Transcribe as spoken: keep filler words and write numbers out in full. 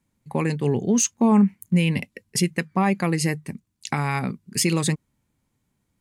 kun olin tullut uskoon, niin sitten paikalliset ää, silloisen